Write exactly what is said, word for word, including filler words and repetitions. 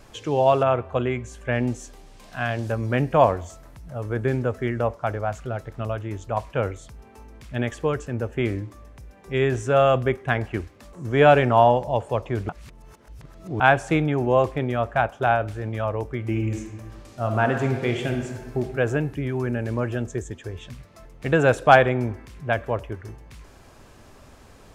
To all our colleagues, friends and mentors uh, within the field of cardiovascular technologies, doctors and experts in the field, is a big thank you. We are in awe of what you do. I've seen you work in your cath labs, in your O P Ds, uh, managing patients who present to you in an emergency situation. It is aspiring that what you do.